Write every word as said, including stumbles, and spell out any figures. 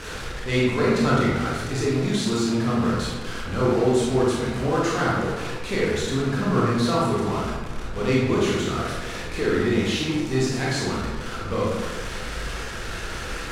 A great hunting knife is a useless encumbrance. No old sportsman or traveler cares to encumber himself with one, but a butcher's knife carried in a sheath is excellent, both